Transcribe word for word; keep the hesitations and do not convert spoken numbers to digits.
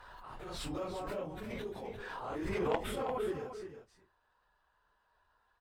আপনার সুগার মাত্রা অতিরিক্ত কম আর এদিকে রক্তচাপ বেড়ে যাচ্ছে।